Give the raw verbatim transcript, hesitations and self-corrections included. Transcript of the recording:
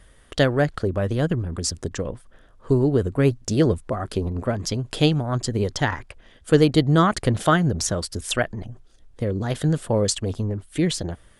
directly by the other members of the drove, who, with a great deal of barking and grunting, came on to the attack, for they did not confine themselves to threatening, their life in the forest making them fierce enough